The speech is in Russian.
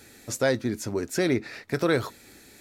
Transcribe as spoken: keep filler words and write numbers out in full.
Ставить перед собой цели, которые